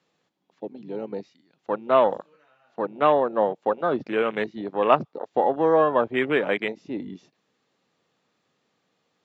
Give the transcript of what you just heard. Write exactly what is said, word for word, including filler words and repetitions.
For me, Lionel Messi. For now, ah, for now, no. For now, it's Lionel Messi. For last, for overall, my favorite I can say is